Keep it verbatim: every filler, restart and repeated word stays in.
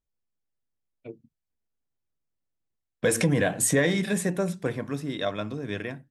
Pues que mira, si hay recetas, por ejemplo, si hablando de birria.